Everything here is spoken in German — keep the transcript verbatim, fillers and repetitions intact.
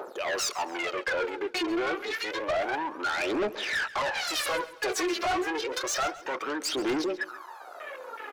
aus Amerika, liebe Kinder, wie viele meinen? Nein. Aber ich fand tatsächlich wahnsinnig interessant, da drin zu lesen,